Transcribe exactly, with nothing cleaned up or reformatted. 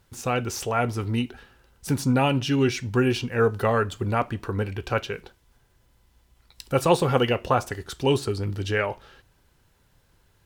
inside the slabs of meat, since non-Jewish British and Arab guards would not be permitted to touch it. That's also how they got plastic explosives into the jail.